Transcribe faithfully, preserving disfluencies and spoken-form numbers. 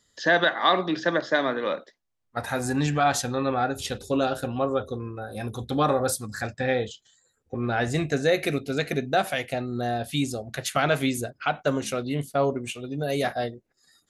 سابع عرض لسابع سما دلوقتي. ما تحزنيش بقى عشان انا ما عرفتش ادخلها اخر مره، كنا يعني كنت بره بس ما دخلتهاش. كنا عايزين تذاكر، والتذاكر الدفع كان فيزا وما كانش معانا فيزا، حتى مش راضيين فوري، مش راضيين اي حاجه.